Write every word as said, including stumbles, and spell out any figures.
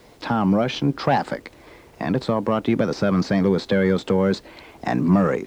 Tom Rush and Traffic. And it's all brought to you by the seven Saint Louis stereo stores and Murray.